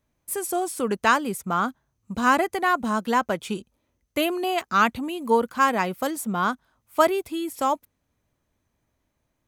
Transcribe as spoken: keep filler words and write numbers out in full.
ઓગણીસસો સુડતાલીસમાં ભારતના ભાગલા પછી તેમને આઠમી ગોરખા રાઇફલ્સમાં ફરીથી સોંપ.